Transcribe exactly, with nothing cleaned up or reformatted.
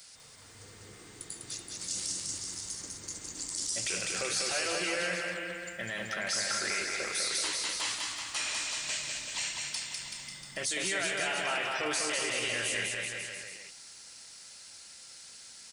Enter the post title here, and then press create post. And so here I've got my post editing interface.